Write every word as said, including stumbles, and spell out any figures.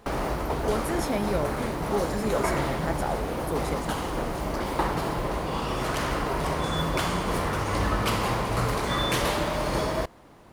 我之前有遇过，就是有钱人他找我做线上课，